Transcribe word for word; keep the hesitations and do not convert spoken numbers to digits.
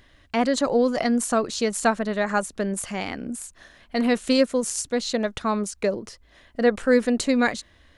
added to all the insults she had suffered at her husband's hands, and her fearful suspicion of Tom's guilt. It had proven too much.